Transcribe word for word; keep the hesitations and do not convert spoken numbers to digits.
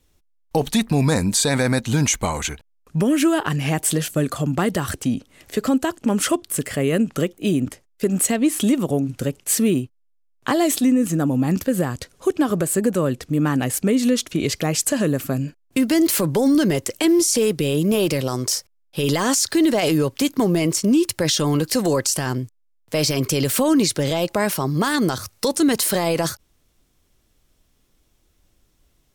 Op dit moment zijn wij met lunchpauze. Bonjour an herzlich willkommen bei Dachti. Für Kontakt mam Shop zu kreen, drückt eend. Für den Servicelieferung drückt zwei. Alle Linien sind am Moment besatt. Hut nach ein bisschen Geduld. Wir machen es möglich, wie ich gleich zu helfen. U bent verbonden met M C B Nederland. Helaas kunnen wij u op dit moment niet persoonlijk te woord staan. Wij zijn telefonisch bereikbaar van maandag tot en met vrijdag